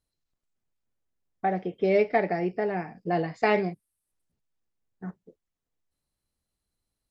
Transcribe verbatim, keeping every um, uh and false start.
para que quede cargadita la, la lasaña.